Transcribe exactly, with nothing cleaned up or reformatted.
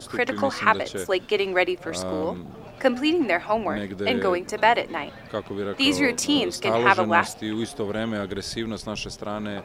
critical habits like getting ready for school, completing their homework, and going to bed at night. These routines can have a lasting